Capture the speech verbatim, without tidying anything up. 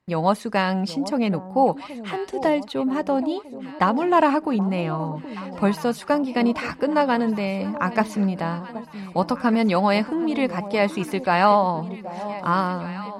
영어 수강 신청해 놓고 한두 달 좀 하더니 나 몰라라 하고 있네요. 벌써 수강 기간이 다 끝나가는데 아깝습니다. 어떻게 하면 영어에 흥미를 갖게 할 수 있을까요? 아,